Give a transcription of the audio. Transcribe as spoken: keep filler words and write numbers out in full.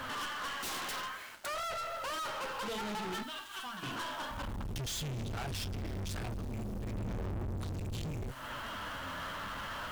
No, you're not funny. You see, last year's Halloween video was the key.